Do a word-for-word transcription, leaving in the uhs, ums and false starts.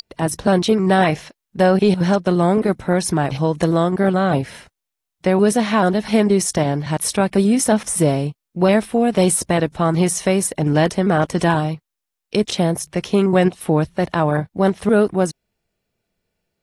as plunging knife, though he who held the longer purse might hold the longer life. There was a hound of Hindustan had struck a Yusufzai, wherefore they sped upon his face and led him out to die. It chanced the king went forth that hour when throat was